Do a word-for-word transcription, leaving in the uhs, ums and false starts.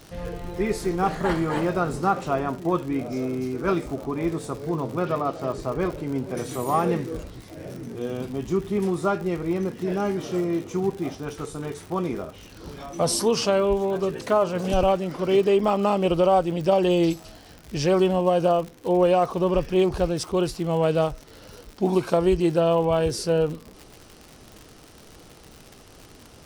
Ti si napravio jedan značajan podvig i veliku koridu sa puno gledalaca, sa velikim interesovanjem. E, međutim, u zadnje vrijeme ti najviše ćutiš, nešto se ne eksponiraš. Pa slušaj, ovo da kažem, ja radim koride, imam namjeru da radim i dalje i želim ovaj, da ovo je jako dobra prilika da iskoristim ovaj, da publika vidi da ovaj, se